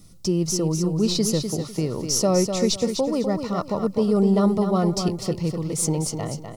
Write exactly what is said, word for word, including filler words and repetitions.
divs or your wishes are fulfilled. So, Trish, before we wrap up, what would be your number one tip for people listening today?